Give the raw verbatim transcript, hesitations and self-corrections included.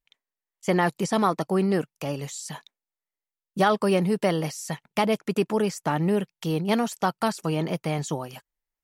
Se näytti samalta kuin nyrkkeilyssä. Jalkojen hypellessä kädet piti puristaa nyrkkiin ja nostaa kasvojen eteen suojaksi.